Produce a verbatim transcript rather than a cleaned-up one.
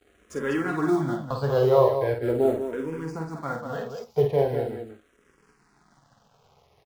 Se cayó una columna. No se cayó, se desplomó. ¿Algún mensaje para tu ex? Fecha de viernes.